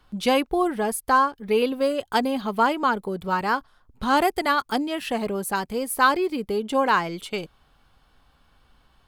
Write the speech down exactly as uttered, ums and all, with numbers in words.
જયપુર રસ્તા, રેલવે અને હવાઈ માર્ગો દ્વારા ભારતના અન્ય શહેરો સાથે સારી રીતે જોડાયેલ છે.